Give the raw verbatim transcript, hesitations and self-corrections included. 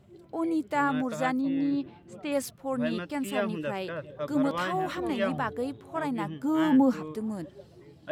Anita मुरजानीनि stage फ'रनि केन्सारनिफ्राय गोमोथाव हामनायनि बागै फरायना गोमोहाबदोंमोन।